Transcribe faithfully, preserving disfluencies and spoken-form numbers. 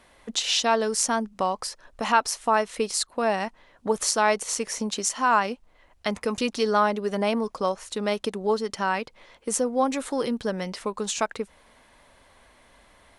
shallow sandbox, perhaps five feet square, with sides six inches high, and completely lined with enamel cloth to make it watertight, is a wonderful implement for constructive